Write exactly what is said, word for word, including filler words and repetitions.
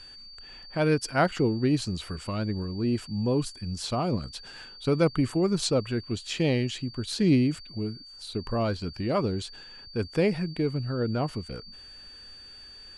had its actual reasons for finding relief most in silence, so that before the subject was changed, he perceived, with surprise at the others, that they had given her enough of it.